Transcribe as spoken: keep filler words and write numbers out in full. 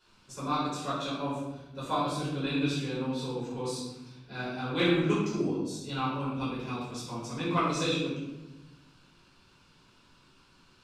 It's the market structure of the pharmaceutical industry, and also, of course, uh, uh, where we look towards in our own public health response. I'm in conversation with